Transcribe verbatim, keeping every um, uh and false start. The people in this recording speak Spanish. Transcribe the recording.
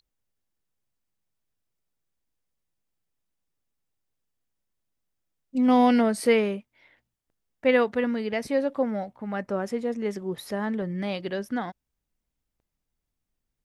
No, no sé. Pero, pero muy gracioso como, como a todas ellas les gustan los negros, ¿no?